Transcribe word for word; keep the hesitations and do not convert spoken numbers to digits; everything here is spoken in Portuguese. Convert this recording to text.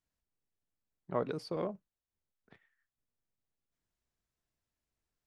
Olha só.